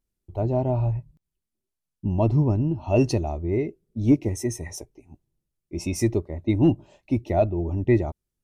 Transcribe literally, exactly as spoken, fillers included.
होता जा रहा है। मधुवन हल चलावे ये कैसे सह सकती हूँ। इसी से तो कहती हूँ कि क्या दो घंटे जा